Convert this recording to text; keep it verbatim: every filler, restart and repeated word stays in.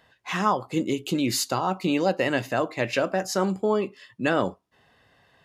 How? Can, can you stop? Can you let the N F L catch up at some point? No.